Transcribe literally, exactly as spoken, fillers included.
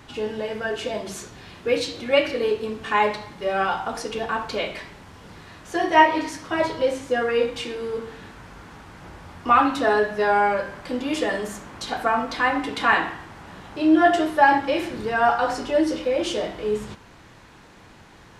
oxygen level changes, which directly impact their oxygen uptake. So that it is quite necessary to monitor their conditions from time to time in order to find if their oxygen situation is